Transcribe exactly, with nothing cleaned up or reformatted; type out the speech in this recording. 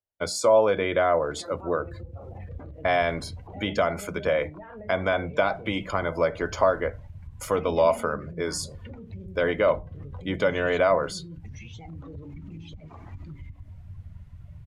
a solid eight hours of work and be done for the day. And then that be kind of like your target for the law firm is, there you go. You've done your eight hours.